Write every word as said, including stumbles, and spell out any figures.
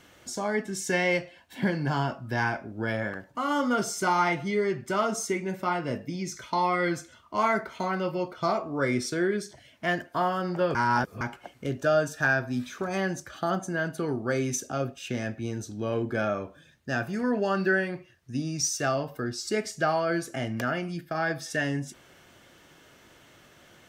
Sorry to say, they're not that rare. On the side here, it does signify that these cars are Carnival Cup racers, and on the back, it does have the Transcontinental Race of Champions logo. Now, if you were wondering, these sell for six dollars and ninety-five cents.